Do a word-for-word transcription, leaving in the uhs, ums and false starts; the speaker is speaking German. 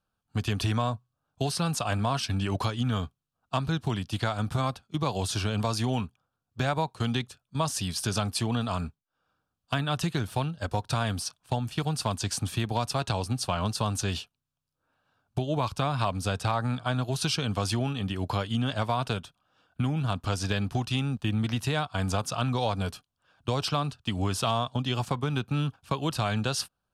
Mit dem Thema Russlands Einmarsch in die Ukraine. Ampelpolitiker empört über russische Invasion. Baerbock kündigt massivste Sanktionen an. Ein Artikel von Epoch Times vom vierundzwanzigsten Februar zweitausendzweiundzwanzig. Beobachter haben seit Tagen eine russische Invasion in die Ukraine erwartet. Nun hat Präsident Putin den Militäreinsatz angeordnet. Deutschland, die U S A und ihre Verbündeten verurteilen das